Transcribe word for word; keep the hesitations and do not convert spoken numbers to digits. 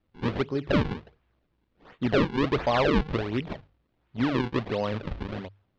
Typically present. You don't need to follow a page. You need to join a family.